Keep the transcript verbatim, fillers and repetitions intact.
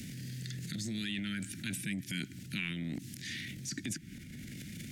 Absolutely. You know, I, th- I think that um, it's, it's